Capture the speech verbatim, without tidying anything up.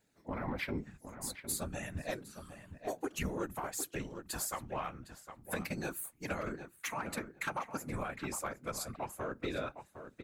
So man, and what would your advice be to someone thinking of, you know, trying to come up with new ideas like this and offer a better